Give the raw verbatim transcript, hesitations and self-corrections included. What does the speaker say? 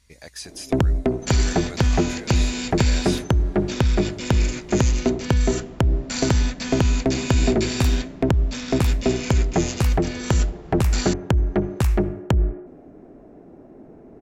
He exits the room.